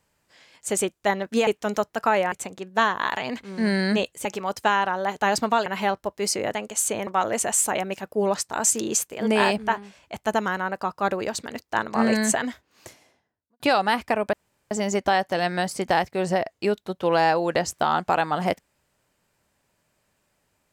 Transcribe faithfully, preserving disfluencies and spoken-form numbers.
se sitten viestit on totta kai itsenkin väärin, mm. niin sekin mut väärälle. Tai jos mä valina helppo pysyä jotenkin siinä vallisessa ja mikä kuulostaa siistiltä, niin. että, mm. että tämä en ainakaan kadu, jos mä nyt tämän valitsen. Mm. Joo, mä ehkä rupesin sitten ajattelemaan myös sitä, että kyllä se juttu tulee uudestaan paremmalla hetkellä.